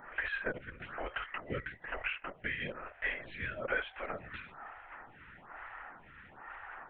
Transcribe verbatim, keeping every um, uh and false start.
Serving food from what comes to be an Asian restaurant.